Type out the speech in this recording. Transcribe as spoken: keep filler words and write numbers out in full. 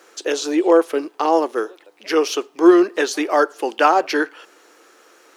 as the orphan Oliver, Joseph Brune as the artful Dodger,